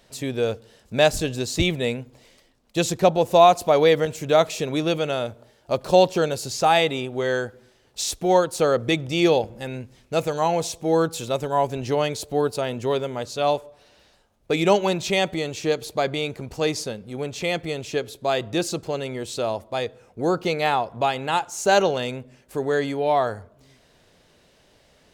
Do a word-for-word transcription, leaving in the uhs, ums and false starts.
To the message this evening, just a couple of thoughts by way of introduction. We live in a, a culture and a society where sports are a big deal, and nothing wrong with sports. There's nothing wrong with enjoying sports. I enjoy them myself. But you don't win championships by being complacent. You win championships by disciplining yourself, by working out, by not settling for where you are.